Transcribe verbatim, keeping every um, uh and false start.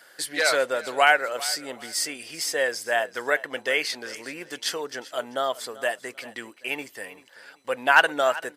Speak to the, the writer of C N B C. He says that the recommendation is leave the children enough so that they can do anything, but not enough that